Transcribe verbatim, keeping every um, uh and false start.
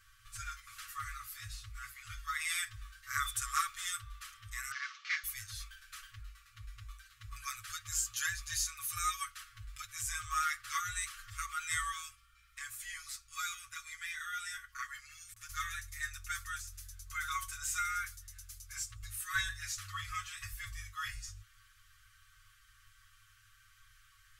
to the frying up fish. Now, if you look right here, I have tilapia and I have catfish. I'm going to put this dredge dish in the flour, put this in my garlic, habanero, infused oil that we made earlier. I removed the garlic and the peppers, put it off to the side. This the fryer is three hundred fifty degrees.